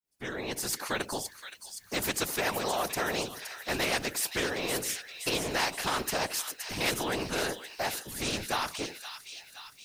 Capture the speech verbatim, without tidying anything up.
experience is critical. If it's a family law attorney and they have experience in that context handling the F V docket,